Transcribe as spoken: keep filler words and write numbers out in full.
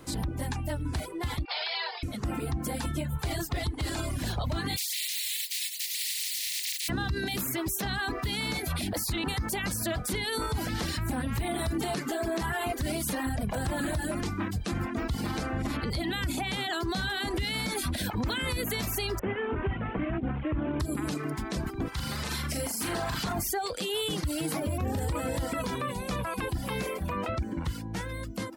than the midnight air, and every day it feels brand new. I wanna. Am I missing something? A string attached or two. Fun under the light, place out above. And in my head I'm wondering, why does it seem too good to be true? Cause you're all so easy to love.